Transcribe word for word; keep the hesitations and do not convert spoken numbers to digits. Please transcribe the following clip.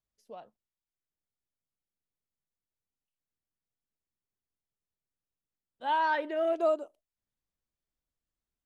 sexual. Ay, no, no, no.